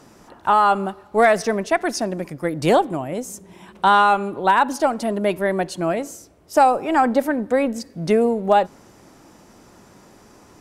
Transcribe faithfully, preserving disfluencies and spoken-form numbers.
Um, whereas German Shepherds tend to make a great deal of noise. Um, Labs don't tend to make very much noise. So, you know, different breeds do what